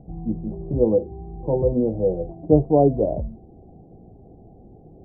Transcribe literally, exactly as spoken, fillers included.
You can feel it pulling your hair, just like that.